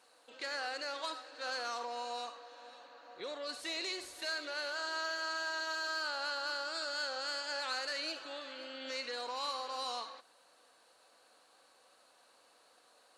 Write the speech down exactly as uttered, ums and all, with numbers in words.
كان غفارا يرسل السماء عليكم مدرارا